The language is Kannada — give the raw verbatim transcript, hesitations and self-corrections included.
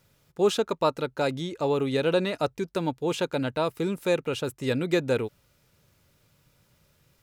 ಪೋಷಕ ಪಾತ್ರಕ್ಕಾಗಿ ಅವರು ಎರಡನೇ ಅತ್ಯುತ್ತಮ ಪೋಷಕ ನಟ ಫಿಲ್ಮ್ಫೇರ್ ಪ್ರಶಸ್ತಿಯನ್ನು ಗೆದ್ದರು.